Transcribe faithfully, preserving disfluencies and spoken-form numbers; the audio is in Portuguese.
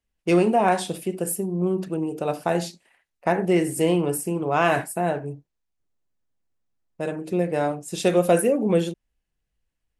Eu ainda acho a fita assim muito bonita. Ela faz cada desenho assim no ar, sabe? Era muito legal. Você chegou a fazer algumas?